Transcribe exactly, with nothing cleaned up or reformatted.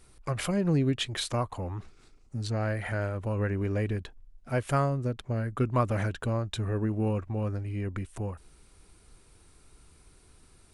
On finally reaching Stockholm, as I have already related, I found that my good mother had gone to her reward more than a year before.